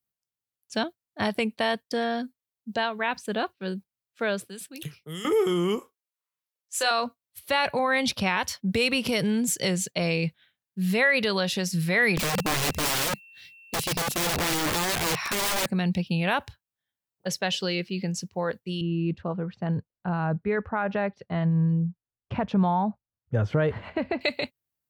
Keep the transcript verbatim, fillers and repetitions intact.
So I think that uh, about wraps it up for, for us this week. Ooh. So Fat Orange Cat, Baby Kittens is a very delicious, very drinkable I P A. If you can find it where you are, I highly recommend picking it up, especially if you can support the twelve percent uh, Beer Project and catch them all. That's right.